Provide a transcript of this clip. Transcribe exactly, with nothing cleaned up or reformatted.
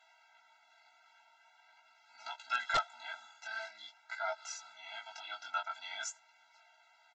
No delikatnie, delikatnie, bo to jodyna pewnie jest.